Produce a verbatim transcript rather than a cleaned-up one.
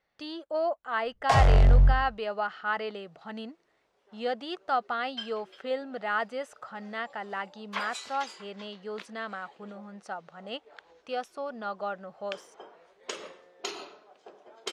टिओआईका रेणुका व्यवहारेले भनिन्, यदि तपाईँ यो फिल्म राजेश खन्नाका लागि मात्र हेर्ने योजनामा हुनुहुन्छ भने त्यसो नगर्नुहोस्।